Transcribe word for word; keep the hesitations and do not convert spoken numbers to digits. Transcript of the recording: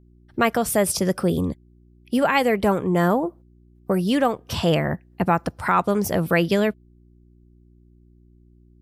Michael says to the Queen, "You either don't know or you don't care about the problems of regular